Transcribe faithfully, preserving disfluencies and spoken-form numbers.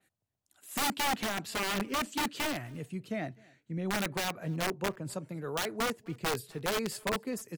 thinking caps on if you can, if you can. You may want to grab a notebook and something to write with because today's focus is